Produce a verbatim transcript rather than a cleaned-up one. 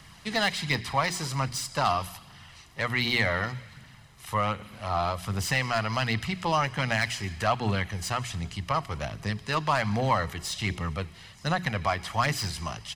You can actually get twice as much stuff every year for, uh, for the same amount of money. People aren't going to actually double their consumption to keep up with that. They, they'll buy more if it's cheaper, but they're not going to buy twice as much.